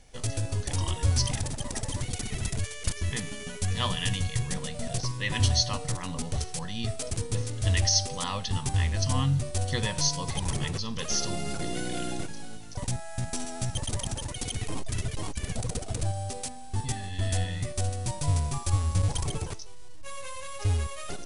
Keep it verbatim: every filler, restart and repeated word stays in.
Pokemon in this game. And, hell, in any game, really, because they eventually stop at around level forty with an Exploud and a Magneton. Here they have a Slowking and a Magnezone, but it's still really good.